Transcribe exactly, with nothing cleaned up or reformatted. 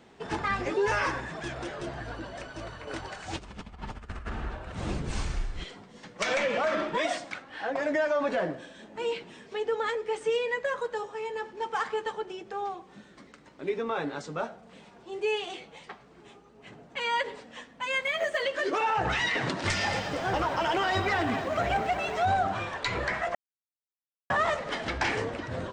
Hey! Hey! Miss! Anong, anong ginagawa mo dyan? Ay, may dumaan kasi. Natakot ako kaya nap napaakyat ako dito. Ano yung dumaan? Aso ba? Hindi. Ayan! Ayan! Ayan! Nasa likod ko! Ah! Ano? Ano? Ano ayop yan? Umakyat ka dito!